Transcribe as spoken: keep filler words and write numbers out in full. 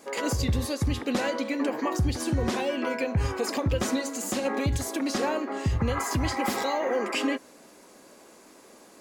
Christi, du sollst mich beleidigen, doch machst mich zu einem Heiligen. Was kommt als nächstes, Herr? Betest du mich an? Nennst du mich eine Frau und knickst